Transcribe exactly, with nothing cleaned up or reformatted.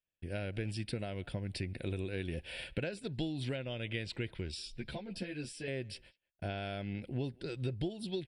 Uh, Benzito and I were commenting a little earlier. But as the Bulls ran on against Griquas, the commentators said, um, "Well, the Bulls will